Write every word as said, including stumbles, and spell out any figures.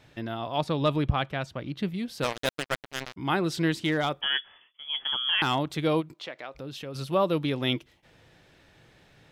and uh, also lovely podcasts by each of you. So definitely recommend my listeners here out there now to go check out those shows as well. There'll be a link